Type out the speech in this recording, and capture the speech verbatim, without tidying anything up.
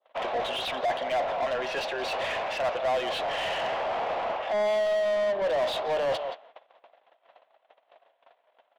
voltages from backing up on the resistors, send out the values. Uh, what else? What else?